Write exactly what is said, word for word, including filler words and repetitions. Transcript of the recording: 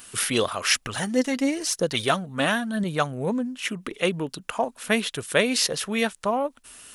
You feel how splendid it is that a young man and a young woman should be able to talk face to face as we have talked?